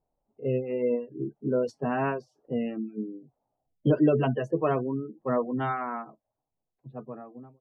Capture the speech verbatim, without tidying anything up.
eh, lo estás, eh, lo, lo planteaste por algún, por alguna, o sea, por alguna